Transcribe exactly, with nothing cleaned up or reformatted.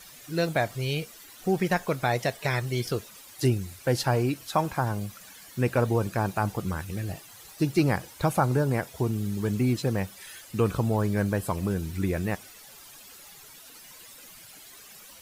เรื่องแบบนี้ผู้พิทักษ์กฎหมายจัดการดีสุดจริงไปใช้ช่องทางในกระบวนการตามกฎหมายนั่นแหละจริงๆอ่ะถ้าฟังเรื่องเนี้ยคุณเวนดี้ใช่ไหมโดนขโมยเงินไป สองหมื่น เหรียญเนี่ย